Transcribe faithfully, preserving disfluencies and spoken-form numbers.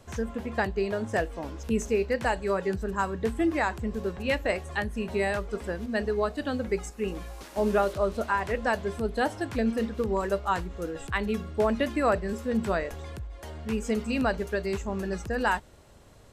to be contained on cell phones. He stated that the audience will have a different reaction to the V F X and C G I of the film when they watch it on the big screen. Om Raut also added that this was just a glimpse into the world of Adipurush and he wanted the audience to enjoy it. Recently, Madhya Pradesh Home Minister